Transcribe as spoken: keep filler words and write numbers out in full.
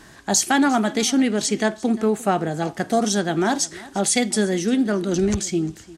Es fan a la mateixa Universitat Pompeu Fabra del catorze de març al setze de juny del dos mil cinc.